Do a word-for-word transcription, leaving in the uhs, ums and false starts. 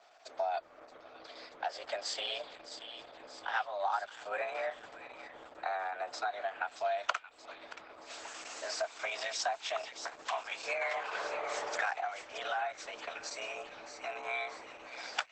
But as you can see, I have a lot of food in here, and it's not even halfway. There's a freezer section over here. It's got L E D lights that you can see in here.